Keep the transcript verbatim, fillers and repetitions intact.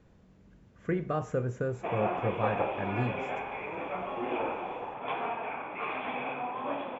Free bus services were provided at least.